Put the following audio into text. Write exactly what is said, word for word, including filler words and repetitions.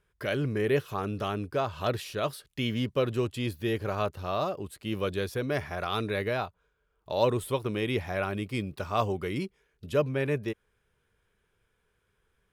کل میرے خاندان کا ہر شخص ٹی وی پر جو چیز دیکھ رہا تھا اس کی وجہ سے میں حیران رہ گیا اور اس وقت میری حیرانی کی انتہا ہو گئی جب میں نے دیکھا